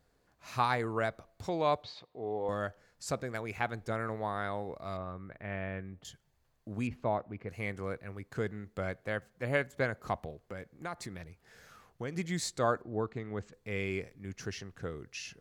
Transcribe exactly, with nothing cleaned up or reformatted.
high rep pull-ups or something that we haven't done in a while, um, and we thought we could handle it and we couldn't, but there there has been a couple, but not too many. When did you start working with a nutrition coach?